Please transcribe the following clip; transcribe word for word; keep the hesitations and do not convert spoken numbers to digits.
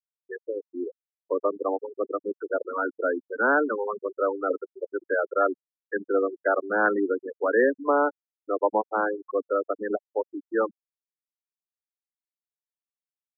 Eso decía. Por lo tanto, no vamos a encontrar mucho carnaval tradicional, no vamos a encontrar una representación teatral entre Don Carnal y Doña Cuaresma, nos vamos a encontrar también la exposición